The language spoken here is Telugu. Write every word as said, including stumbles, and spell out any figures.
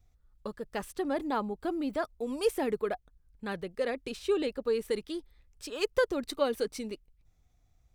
ఒక కస్టమర్ నా ముఖం మీద ఉమ్మేశాడు కూడా. నా దగ్గర టిష్యూ లేకపోయేసరికి చేత్తో తుడుచుకోవాల్సొచ్చింది.